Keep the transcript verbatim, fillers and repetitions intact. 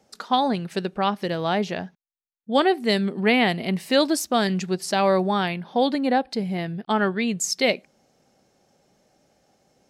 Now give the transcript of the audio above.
calling for the prophet Elijah. One of them ran and filled a sponge with sour wine, holding it up to him on a reed stick.